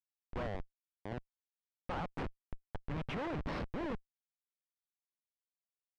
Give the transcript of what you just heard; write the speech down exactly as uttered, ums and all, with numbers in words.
Rejoice!